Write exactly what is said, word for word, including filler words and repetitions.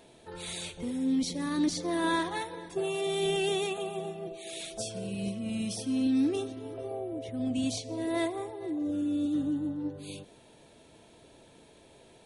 登上山顶，去寻迷雾中的身影。